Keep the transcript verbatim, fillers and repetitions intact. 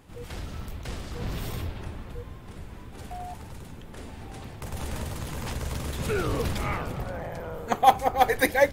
I think I